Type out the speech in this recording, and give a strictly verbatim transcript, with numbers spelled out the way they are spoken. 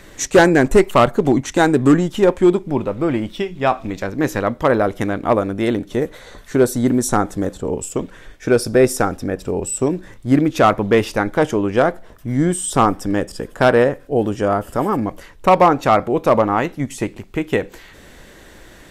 Üçgenden tek farkı bu. Üçgende bölü iki yapıyorduk. Burada bölü iki yapmayacağız. Mesela paralel kenarın alanı diyelim ki şurası yirmi santimetre olsun. Şurası beş santimetre olsun. yirmi çarpı beşten kaç olacak? yüz santimetre kare olacak. Tamam mı? Taban çarpı o tabana ait yükseklik. Peki